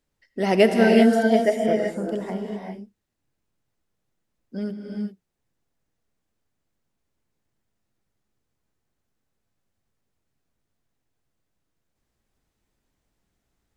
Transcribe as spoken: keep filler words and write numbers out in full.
لحاجات فاهمة هي مستحيل تحصل اصلا في الحياة. مم.